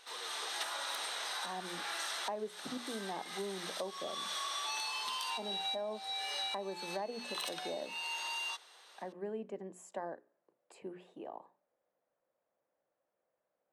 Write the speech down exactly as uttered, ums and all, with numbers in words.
um, I was keeping that wound open. And until I was ready to forgive, I really didn't start to heal.